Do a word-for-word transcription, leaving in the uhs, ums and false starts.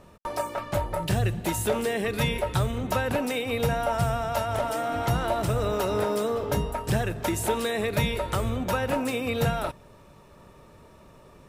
धरती सुनहरी अंबर नीला हो, धरती सुनहरी अंबर नीला।